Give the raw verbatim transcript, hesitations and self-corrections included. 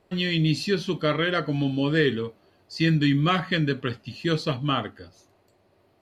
año inició su carrera como modelo, siendo imagen de prestigiosas marcas.